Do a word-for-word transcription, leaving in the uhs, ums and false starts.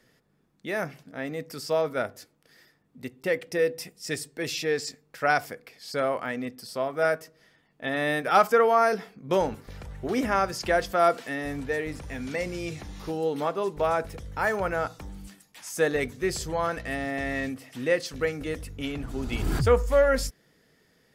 Yeah, I need to solve that. Detected suspicious traffic. So I need to solve that. And after a while, boom, we have Sketchfab, and there is a many cool model, but I wanna select this one and let's bring it in Houdini. So first,